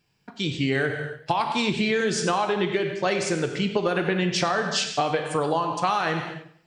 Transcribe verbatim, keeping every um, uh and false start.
hockey here. Hockey here is not in a good place, and the people that have been in charge of it for a long time